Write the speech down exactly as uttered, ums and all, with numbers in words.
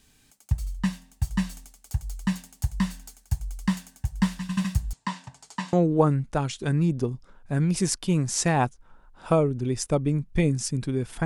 No one touched a needle, and Missus King sat, hurriedly stabbing pins into the